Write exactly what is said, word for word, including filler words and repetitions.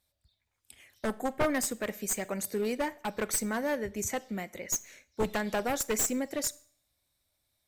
Ocupa una superfície construïda aproximada de disset metres, vuitanta-dos decímetres